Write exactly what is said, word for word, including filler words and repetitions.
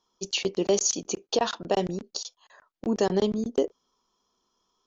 constitué de l'acide carbamique ou d'un amide